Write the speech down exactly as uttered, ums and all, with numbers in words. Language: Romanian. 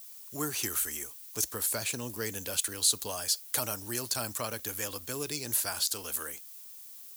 We're here for you with professional-grade industrial supplies. Count on real-time product availability and fast delivery.